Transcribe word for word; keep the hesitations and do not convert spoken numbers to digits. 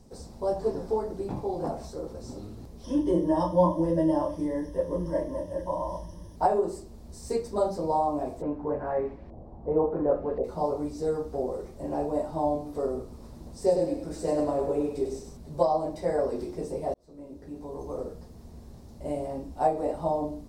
Well, I couldn't afford to be pulled out of service. He did not want women out here that were pregnant at all. I was six months along, I think, when I they opened up what they call a reserve board, and I went home for seventy percent of my wages voluntarily because they had so many people to work. And I went home